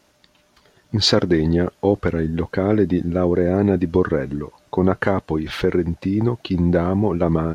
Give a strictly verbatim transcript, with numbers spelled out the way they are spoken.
In Sardegna opera il locale di Laureana di Borrello, con a capo i Ferrentino, Chindamo, Lamani,